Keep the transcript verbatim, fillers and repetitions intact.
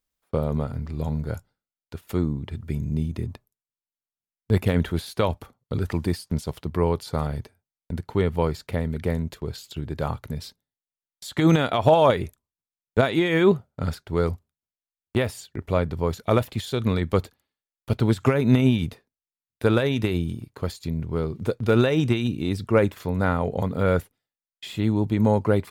firmer and longer. The food had been needed. They came to a stop a little distance off the broadside, and the queer voice came again to us through the darkness. "Schooner ahoy! That you?" asked Will. "Yes," replied the voice. "I left you suddenly, but but there was great need." "The lady," questioned Will. The, the lady is grateful now on earth. She will be more grateful